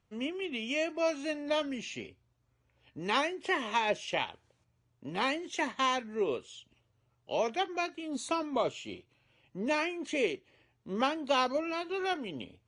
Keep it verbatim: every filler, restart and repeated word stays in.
میمیری یه بار زنده میشی، نه اینکه هر شب، نه اینکه هر روز. آدم باید انسان باشی، نه اینکه من قبول ندارم اینی